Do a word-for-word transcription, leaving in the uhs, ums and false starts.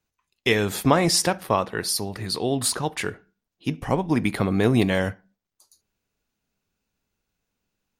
If my stepfather sold his old sculpture, he'd probably become a millionaire.